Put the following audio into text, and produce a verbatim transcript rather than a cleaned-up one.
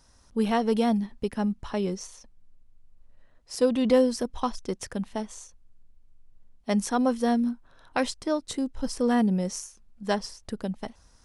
we have again become pious. So do those apostates confess, and some of them are still too pusillanimous thus to confess.